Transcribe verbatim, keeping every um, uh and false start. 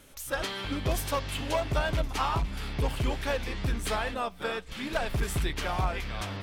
Übers Tattoo an deinem Arm, doch Yokai lebt in seiner Welt, Real Life ist egal.